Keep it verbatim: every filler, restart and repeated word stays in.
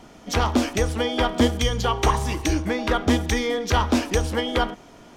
Yes, me have the danger posse. Me have the danger. Yes, me have.